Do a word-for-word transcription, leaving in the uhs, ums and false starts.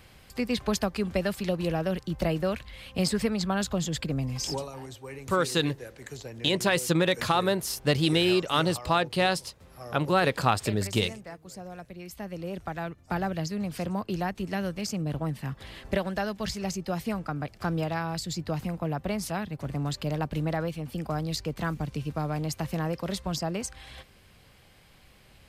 Estoy dispuesto a que un pedófilo, violador y traidor ensucie mis manos con sus crímenes. Person, anti-Semitic comments that he made on his podcast, I'm glad it cost him his gig. El presidente ha acusado a la periodista de leer palabras de un enfermo y la ha tildado de sinvergüenza. Preguntado por si la situación cambiará su situación con la prensa, recordemos que era la primera vez en cinco años que Trump participaba en esta cena de corresponsales,